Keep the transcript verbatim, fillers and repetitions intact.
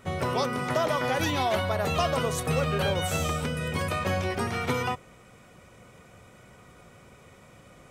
Con todo cariño para todos los pueblos.